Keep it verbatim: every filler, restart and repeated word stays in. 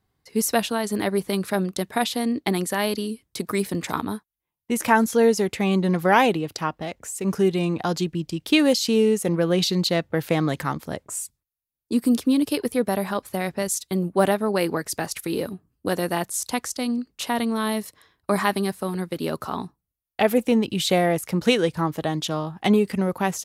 who specialize in everything from depression and anxiety to grief and trauma. These counselors are trained in a variety of topics, including L G B T Q issues and relationship or family conflicts. You can communicate with your BetterHelp therapist in whatever way works best for you, whether that's texting, chatting live, or having a phone or video call. Everything that you share is completely confidential, and you can request